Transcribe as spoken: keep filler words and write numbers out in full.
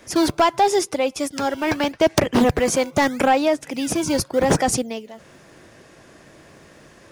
Sus patas estrechas normalmente representan rayas grises y oscuras casi negras.